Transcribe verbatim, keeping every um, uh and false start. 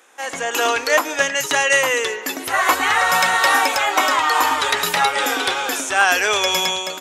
Salon nebi bene sare. Salo.